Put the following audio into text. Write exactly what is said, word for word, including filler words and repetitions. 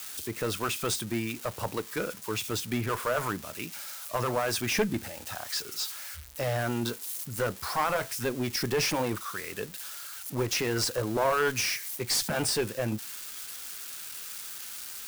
because we're supposed to be a public good. We're supposed to be here for everybody. Otherwise, we should be paying taxes. And the product that we traditionally have created, which is a large, expensive, and